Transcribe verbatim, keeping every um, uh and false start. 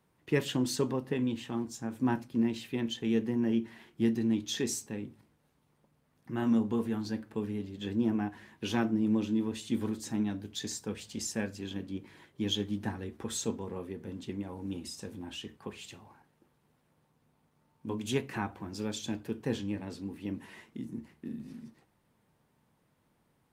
pierwszą sobotę miesiąca w Matki Najświętszej, jedynej, jedynej czystej, mamy obowiązek powiedzieć, że nie ma żadnej możliwości wrócenia do czystości serc, jeżeli, jeżeli dalej posoborowie będzie miało miejsce w naszych kościołach. Bo gdzie kapłan, zwłaszcza to też nieraz mówiłem,